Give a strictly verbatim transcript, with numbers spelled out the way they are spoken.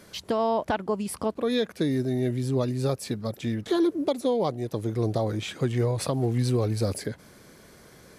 Czy to targowisko? Projekty, jedynie wizualizacje bardziej, ale bardzo ładnie to wyglądało, jeśli chodzi o samą wizualizację.